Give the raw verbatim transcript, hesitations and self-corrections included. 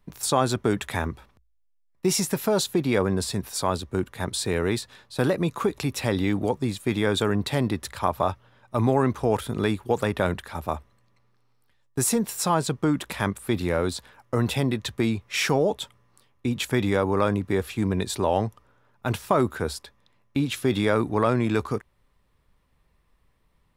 Synthesizer Bootcamp. This is the first video in the Synthesizer Bootcamp series, so let me quickly tell you what these videos are intended to cover, and more importantly, what they don't cover. The Synthesizer Bootcamp videos are intended to be short, each video will only be a few minutes long, and focused. Each video will only look at